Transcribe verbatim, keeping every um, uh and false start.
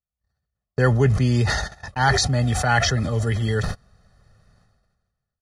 there would be axe manufacturing over here.